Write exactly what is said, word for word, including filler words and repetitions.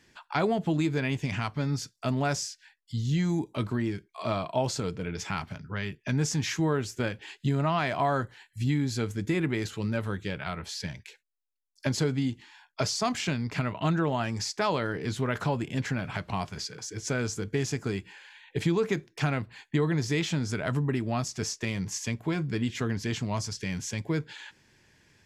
I won't believe that anything happens unless you agree uh, also that it has happened, right? And this ensures that you and I, our views of the database will never get out of sync. And so the assumption kind of underlying Stellar is what I call the internet hypothesis. It says that basically, if you look at kind of the organizations that everybody wants to stay in sync with, that each organization wants to stay in sync with,